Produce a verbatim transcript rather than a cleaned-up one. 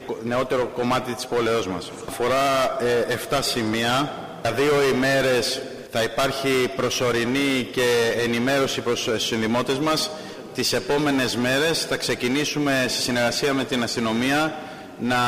νεότερο κομμάτι της πόλεως μας. Αφορά ε, επτά σημεία. Για δύο ημέρες θα υπάρχει προσωρινή και ενημέρωση προς τους συνδημότες μας. Τις επόμενες μέρες θα ξεκινήσουμε στη συνεργασία με την αστυνομία να